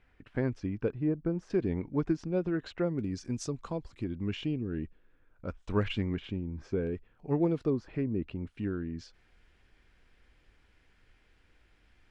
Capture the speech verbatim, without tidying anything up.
He'd fancied that he had been sitting with his nether extremities in some complicated machinery, a threshing machine, say, or one of those haymaking furies.